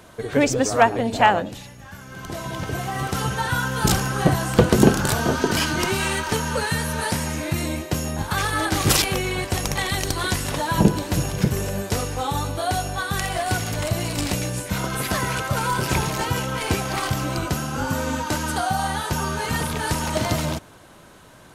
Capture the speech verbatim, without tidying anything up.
The Christmas Rapping Challenge.